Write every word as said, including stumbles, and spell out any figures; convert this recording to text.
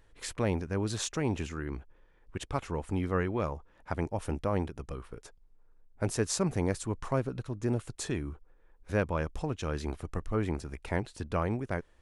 explained that there was a stranger's room, which Pateroff knew very well, having often dined at the Beaufort, and said something as to a private little dinner for two, thereby apologizing for proposing to the Count to dine without.